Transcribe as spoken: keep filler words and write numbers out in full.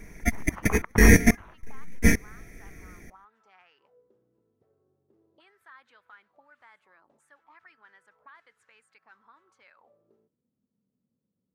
Inside you'll find four bedrooms, so everyone has a private space to come home to.